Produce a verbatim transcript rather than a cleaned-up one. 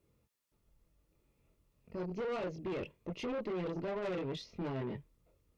Как дела, Сбер? Почему ты не разговариваешь с нами?